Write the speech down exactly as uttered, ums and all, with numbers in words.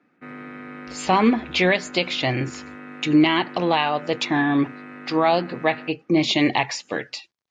Some jurisdictions do not allow the term drug recognition expert.